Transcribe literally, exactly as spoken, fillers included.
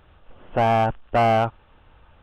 Sa ta